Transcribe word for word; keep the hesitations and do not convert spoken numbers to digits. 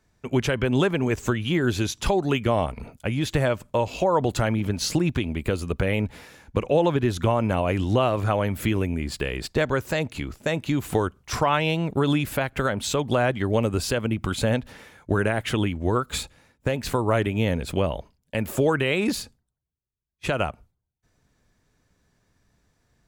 which I've been living with for years, is totally gone. I used to have a horrible time even sleeping because of the pain, but all of it is gone now. I love how I'm feeling these days. Deborah, thank you. Thank you for trying Relief Factor. I'm so glad you're one of the seventy percent where it actually works. Thanks for writing in as well. And four days? Shut up.